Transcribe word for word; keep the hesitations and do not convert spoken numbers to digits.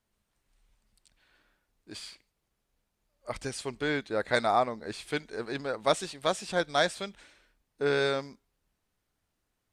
Ich, ach, der ist von Bild, ja, keine Ahnung. Ich finde, äh, immer- was ich, was ich halt nice finde, ähm,